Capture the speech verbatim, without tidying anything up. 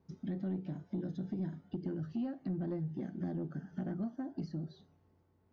Retórica, Filosofía y Teología en Valencia, Daroca, Zaragoza y Sos.